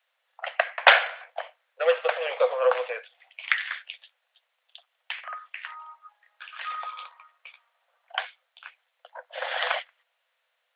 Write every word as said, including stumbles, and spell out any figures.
Давайте посмотрим, как он работает.